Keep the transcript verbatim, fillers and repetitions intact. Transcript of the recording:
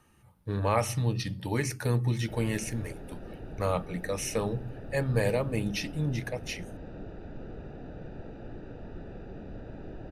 Um máximo de dois campos de conhecimento, na aplicação, é meramente indicativo.